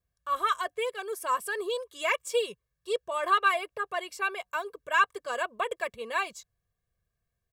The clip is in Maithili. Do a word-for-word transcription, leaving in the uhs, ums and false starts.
अहाँ एतेक अनुशासनहीन किएक छी? की पढ़ब आ एकटा परीक्षामे अङ्क प्राप्त करब बड्ड कठिन अछि?